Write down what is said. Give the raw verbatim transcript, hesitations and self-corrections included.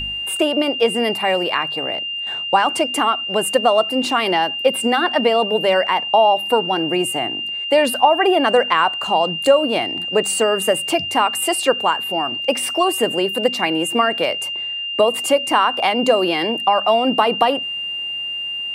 statement isn't entirely accurate. While TikTok was developed in China, it's not available there at all for one reason. There's already another app called Douyin, which serves as TikTok's sister platform, exclusively for the Chinese market. Both TikTok and Douyin are owned by Byte.